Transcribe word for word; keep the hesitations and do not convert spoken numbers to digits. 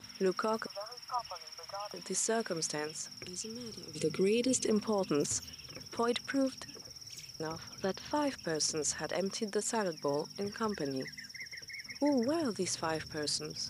Lukaku very properly regarded this circumstance as a matter of the greatest importance, for it proved enough that five persons had emptied the salad bowl in company. Who were these five persons?